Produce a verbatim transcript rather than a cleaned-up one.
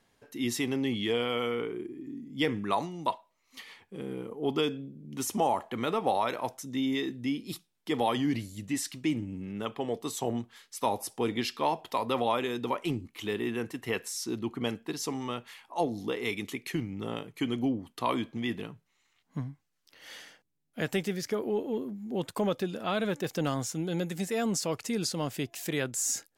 i sine nye hjemland da. Og det, det smarte med det var at de, de ikke var juridisk bindende på en måte som statsborgerskap da. Det var, det var enklere identitetsdokumenter som alle egentlig kunne, kunne godta uten videre. Mm. Jag tänkte vi ska å- å- återkomma till arvet efter Nansen, men, men det finns en sak till som han fick freds